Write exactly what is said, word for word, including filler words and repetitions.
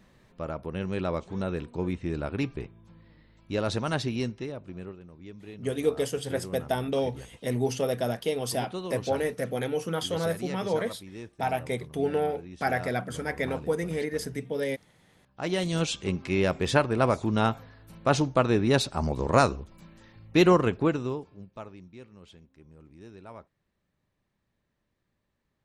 para ponerme la vacuna del COVID y de la gripe. Y a la semana siguiente, a primeros de noviembre... Yo digo que eso es respetando el gusto de cada quien. O sea, te pone, te ponemos una zona de fumadores para que tú no, para que la persona que no puede ingerir ese tipo de... Hay años en que, a pesar de la vacuna, paso un par de días amodorrado. Pero recuerdo un par de inviernos en que me olvidé de la vacuna.